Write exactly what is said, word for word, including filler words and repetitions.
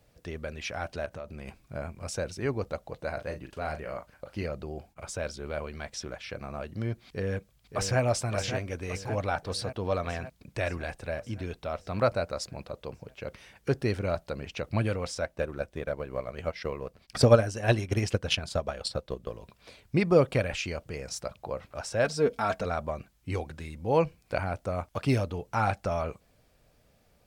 tében is át lehet adni a szerző jogot, akkor tehát együtt várja a kiadó a szerzővel, hogy megszülessen a nagymű. A felhasználási engedély korlátozható valamilyen területre, időtartamra, tehát azt mondhatom, hogy csak öt évre adtam, és csak Magyarország területére, vagy valami hasonlót. Szóval ez elég részletesen szabályozható dolog. Miből keresi a pénzt akkor a szerző? Általában jogdíjból, tehát a, a kiadó által